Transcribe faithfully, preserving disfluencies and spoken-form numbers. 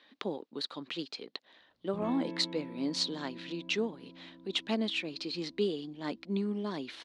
port was completed, Laurent experienced lively joy, which penetrated his being like new life